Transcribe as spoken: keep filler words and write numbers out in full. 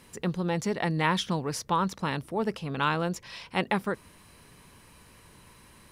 implemented a national response plan for the Cayman Islands, an effort